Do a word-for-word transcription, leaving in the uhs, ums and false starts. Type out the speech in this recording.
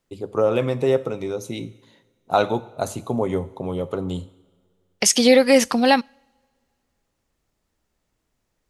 Dije, probablemente haya aprendido así, algo así como yo, como yo aprendí. Es que yo creo que es como la